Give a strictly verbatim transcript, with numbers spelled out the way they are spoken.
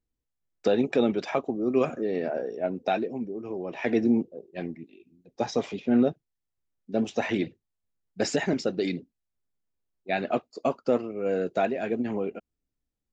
الطيارين كانوا بيضحكوا بيقولوا، يعني تعليقهم بيقولوا هو الحاجه دي م- يعني اللي بتحصل في الفيلم ده ده مستحيل، بس احنا مصدقينه. يعني أكتر, اكتر تعليق عجبني هو